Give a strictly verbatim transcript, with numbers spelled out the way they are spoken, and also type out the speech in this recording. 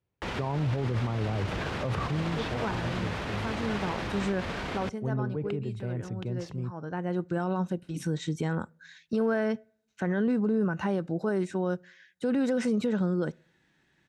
stronghold of my life, of whom 不 shall 管 I be 发 afraid? 现的到，就是老天在 When 帮 the 你规 wicked 避这个 advance 人，我觉得 against 挺 me, 好的，大家就不要浪费彼此的时间了，因为反正绿不绿嘛，他也不会说，就绿这个事情确实很恶心。